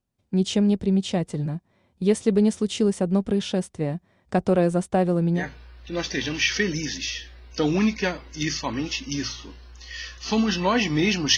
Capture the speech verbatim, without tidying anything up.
Ничем не примечательно, если бы не случилось одно происшествие, которое заставило меня... Que nós estejamos felizes. Então, única e somente isso. Somos nós mesmos